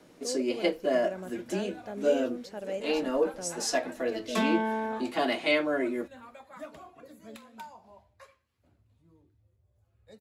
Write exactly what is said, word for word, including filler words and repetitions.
So you hit the, the D, the A note, it's the second fret of the G. You kind of hammer your